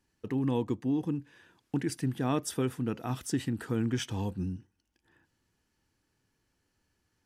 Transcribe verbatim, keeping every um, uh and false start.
Donau geboren und ist im Jahr zwölfhundertachtzig in Köln gestorben.